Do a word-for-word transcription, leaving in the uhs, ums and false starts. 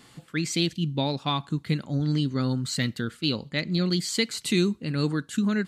free safety ball hawk who can only roam center field. At nearly six foot two and over two hundred